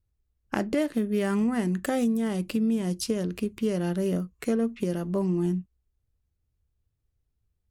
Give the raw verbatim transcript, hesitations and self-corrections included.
adek i wi angwen ka inyayo ki mia acel ki pyera aryo kelo pyera abongwen.